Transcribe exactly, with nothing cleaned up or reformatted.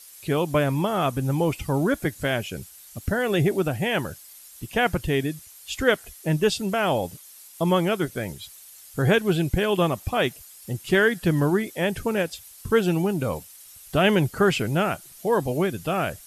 killed by a mob in the most horrific fashion, apparently hit with a hammer, decapitated, stripped, and disemboweled, among other things. Her head was impaled on a pike and carried to Marie Antoinette's prison window. Diamond curse or not, horrible way to die.